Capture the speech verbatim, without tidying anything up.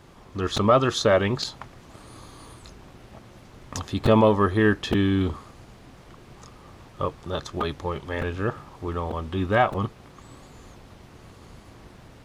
there's some other settings. If you come over here to, oh, that's Waypoint Manager. We don't want to do that one.